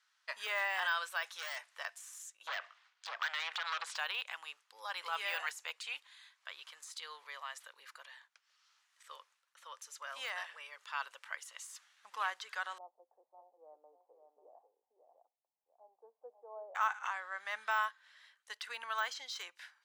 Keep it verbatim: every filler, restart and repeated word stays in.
Yeah. And I was like, yeah, that's, yeah. Yeah, I know you've done a lot of study and we bloody love yeah. you and respect you, but you can still realise that we've got a thought, thoughts as well yeah. and that we're part of the process. I'm glad yeah. you got a lovely Christmas. Yeah, me too. Yeah. Yeah. And just the joy. I, I remember the twin relationship